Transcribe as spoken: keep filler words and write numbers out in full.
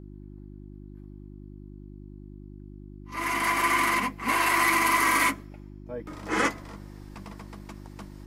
Take it.